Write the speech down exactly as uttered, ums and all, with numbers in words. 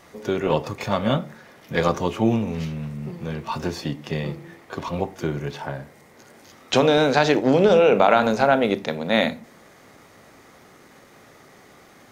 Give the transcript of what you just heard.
것들을 어떻게 하면 내가 더 좋은 운을 받을 수 있게 그 방법들을 잘. 저는 사실 운을 말하는 사람이기 때문에